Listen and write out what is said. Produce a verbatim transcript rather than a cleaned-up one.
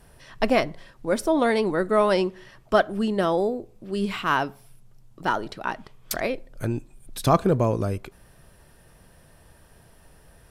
Again, we're still learning, we're growing, but we know we have value to add, right? And talking about like